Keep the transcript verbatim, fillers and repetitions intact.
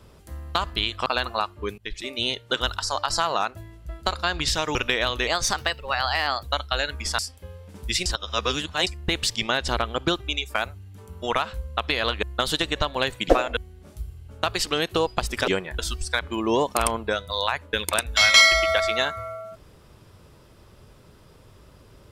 Tapi kalau kalian ngelakuin tips ini dengan asal-asalan, ntar kalian bisa ber-D L D L sampai ber-W L L. Ntar kalian bisa di sini kakak baru juga tips gimana cara nge-build minivan murah tapi elegan. Langsung saja kita mulai video. Tapi sebelum itu pastikan videonya subscribe dulu, kalian udah nge-like dan kalian nyalain notifikasinya.